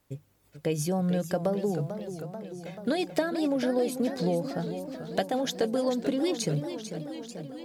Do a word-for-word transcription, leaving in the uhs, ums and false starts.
казенную кабалу. Но и там ему жилось неплохо, потому что был он привычен